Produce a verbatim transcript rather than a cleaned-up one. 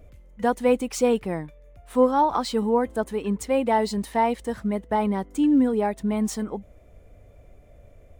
Dat weet ik zeker. Vooral als je hoort dat we in tweeduizend vijftig met bijna tien miljard mensen op